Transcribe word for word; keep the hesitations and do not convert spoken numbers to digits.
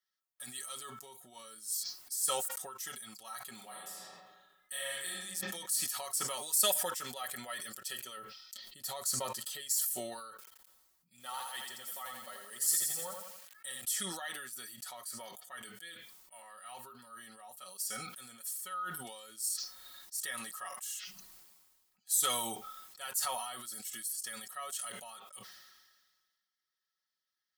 and the other book was Self-Portrait in Black and White. And in these books, he talks about, well, Self-Portrait in Black and White in particular, he talks about the case for not identifying by race anymore. And two writers that he talks about quite a bit are Albert Murray and Ralph Ellison, and then the third was Stanley Crouch. So that's how I was introduced to Stanley Crouch. I bought a